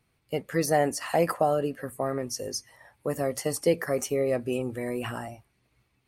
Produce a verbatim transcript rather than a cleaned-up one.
It presents high-quality performances, with artistic criteria being very high.